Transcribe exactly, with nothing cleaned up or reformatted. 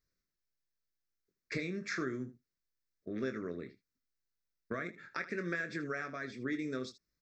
came true literally, right? I can imagine rabbis reading those